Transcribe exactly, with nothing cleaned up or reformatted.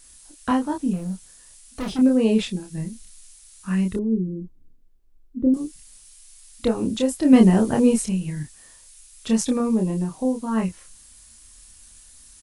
I love you. The humiliation of it. I adore you. Don't, don't, just a minute, let me stay here. Just a moment and a whole life.